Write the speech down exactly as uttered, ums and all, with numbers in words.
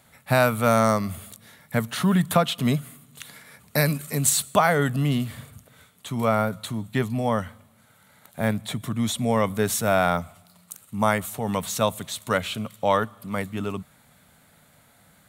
have, um, have truly touched me and inspired me to, uh, to give more and to produce more of this, uh, my form of self-expression. Art might be a little